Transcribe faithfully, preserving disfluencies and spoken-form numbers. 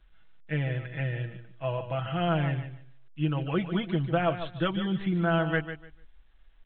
and and uh, behind, you know, we, we can vouch. W N T nine Red